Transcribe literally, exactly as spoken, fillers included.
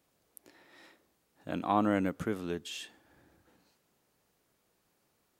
an honor and a privilege